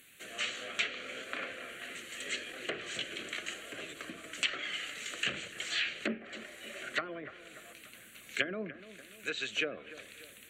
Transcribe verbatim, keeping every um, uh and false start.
Connolly. Colonel, this is Joe.